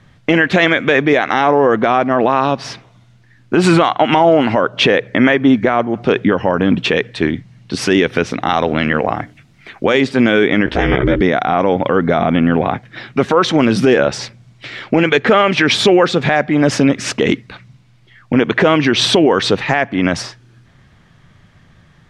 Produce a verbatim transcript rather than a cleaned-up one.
entertainment may be an idol or a God in our lives. This is my own heart check, and maybe God will put your heart into check too, to see if it's an idol in your life. Ways to know entertainment may be an idol or a God in your life. The first one is this. When it becomes your source of happiness and escape. When it becomes your source of happiness